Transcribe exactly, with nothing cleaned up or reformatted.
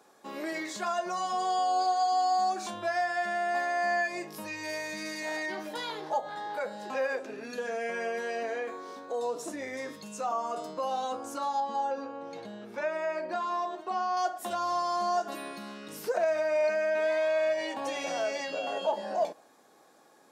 משלוש ביצים להוסיף קצת בצל וגם בצד זיתים